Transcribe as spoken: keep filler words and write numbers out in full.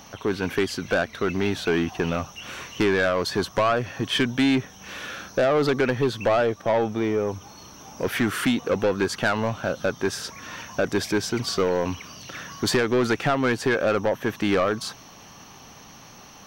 backwards and face it back toward me so you can uh, hear the arrows hiss by. It should be, the arrows are going to hiss by probably uh, a few feet above this camera at, at this at this distance. So um, we'll see how it goes. The camera is here at about fifty yards.